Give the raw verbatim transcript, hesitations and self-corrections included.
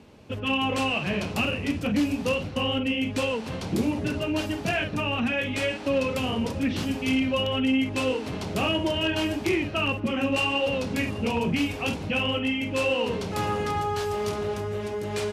है हर एक हिंदुस्तानी को झूठ समझ बैठा है ये तो राम कृष्ण की वाणी को। रामायण गीता पढ़वाओ विद्रोही अज्ञानी को।